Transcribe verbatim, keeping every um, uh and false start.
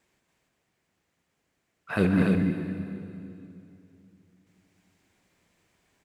حبيبي.